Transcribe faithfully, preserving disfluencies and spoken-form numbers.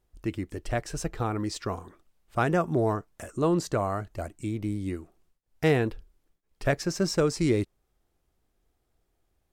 to keep the Texas economy strong. Find out more at lone star dot e d u. And Texas Association